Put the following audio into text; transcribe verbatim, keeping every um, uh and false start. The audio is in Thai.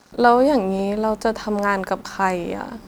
แล้วอย่างนี้เราจะทำงานกับใครอ่ะ